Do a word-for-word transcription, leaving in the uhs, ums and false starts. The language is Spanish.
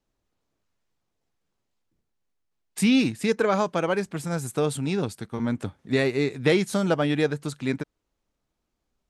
Sí, sí he trabajado para varias personas de Estados Unidos, te comento. De ahí, eh, de ahí son la mayoría de estos clientes